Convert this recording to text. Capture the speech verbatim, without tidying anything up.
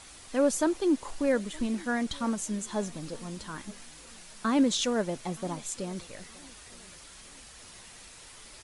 There was something queer between her and Thomason's husband at one time. I am as sure of it as that I stand here.